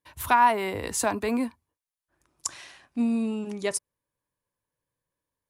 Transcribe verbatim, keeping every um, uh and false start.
fra øh, Søren Benke? Mm, jeg